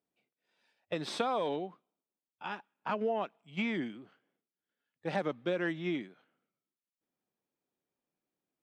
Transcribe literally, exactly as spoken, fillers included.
And so I, I want you to have a better you.